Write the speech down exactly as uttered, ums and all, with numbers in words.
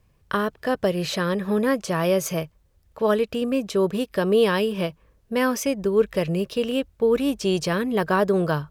आपका परेशान होना जायज़ है। क्वॉलिटी में जो भी कमी आई है, मैं उसे दूर करने के लिए पूरी जी जान लगा दूंगा।